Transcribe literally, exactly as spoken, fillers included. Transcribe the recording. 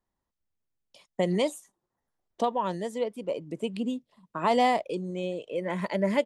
فالناس طبعًا الناس دلوقتي بقت بتجري على إن أنا ه أنا